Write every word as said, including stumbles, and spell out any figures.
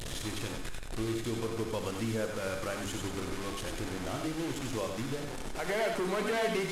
Situation है, तो इसके ऊपर कोई पाबंदी है प्राइम मिनिस्टर को ना देने, उसकी जवाबदीद है। अगर हुकूमत